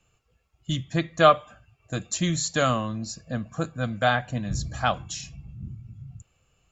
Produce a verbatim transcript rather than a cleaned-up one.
He picked up the two stones and put them back in his pouch.